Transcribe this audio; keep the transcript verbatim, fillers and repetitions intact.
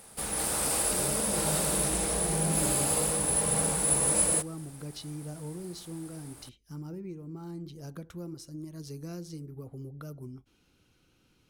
mu Gakiira olw'ensonga nti amabibiro mangi agatuwa amasannyalaze gaazimbibwa ku mugga guno.